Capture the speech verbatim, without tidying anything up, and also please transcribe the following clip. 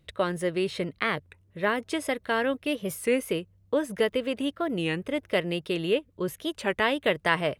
कॉन्ज़र्वेशन act राज्य सरकारों के हिस्से से उस गतिविधि को नियंत्रित करने के लिए उसकी छँटाई करता है।